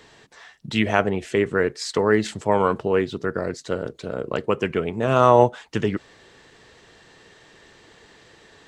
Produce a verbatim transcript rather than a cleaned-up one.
Do you have any favorite stories from former employees with regards to, to like what they're doing now? Do they